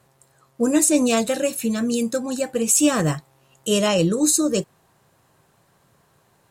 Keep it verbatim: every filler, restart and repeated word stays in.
Una señal de refinamiento muy apreciada era el uso de